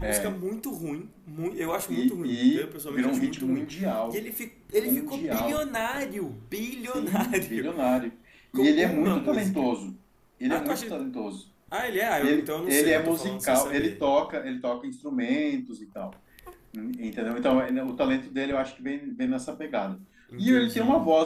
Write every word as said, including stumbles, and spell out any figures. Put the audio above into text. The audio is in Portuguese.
É. Música muito ruim, muito, eu acho muito e, ruim. E eu pessoalmente virou um hit mundial. E ele, fi, ele mundial. ficou bilionário, bilionário. Sim, bilionário. E ele é muito talentoso. Ele ah, é muito achei... talentoso. Ah, ele é? Eu, ele, então eu não ele sei, é musical, ele toca, ele toca instrumentos e tal. Entendeu? Então, o talento dele eu acho que vem, vem nessa pegada. Entendi. E ele tem uma voz